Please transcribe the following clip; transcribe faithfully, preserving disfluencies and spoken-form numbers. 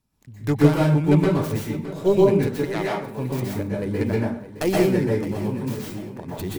ꯗꯨꯀꯥꯟ ꯄꯨꯝꯅꯃꯛ ꯑꯁꯤ ꯍꯣꯡꯅ ꯆꯠꯄ ꯌꯥꯕ ꯃꯐꯝꯁꯤꯡꯗ ꯂꯩꯕꯅ ꯑꯩꯅ ꯂꯩꯔꯤꯕ ꯃꯐꯝ ꯑꯁꯤ ꯄꯥꯝꯖꯩ꯫